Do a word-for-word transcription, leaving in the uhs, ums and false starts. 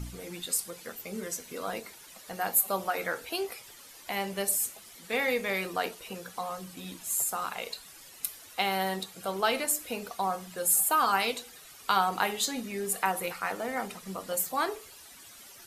maybe just with your fingers if you like. And that's the lighter pink, and this very, very light pink on the side. And the lightest pink on the side, um, I usually use as a highlighter. I'm talking about this one.